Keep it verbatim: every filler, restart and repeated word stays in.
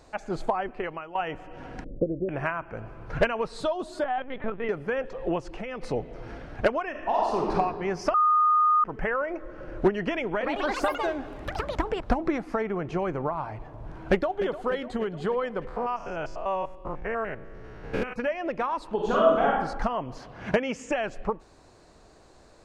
fastest five K of my life, but it didn't happen. And I was so sad because the event was canceled. And what it also taught me is something preparing, when you're getting ready, ready for, for something, something don't, be, don't, be, don't be afraid to enjoy the ride. Like, don't be afraid to enjoy the process of preparing. Now, today in the gospel, John the Baptist comes and he says,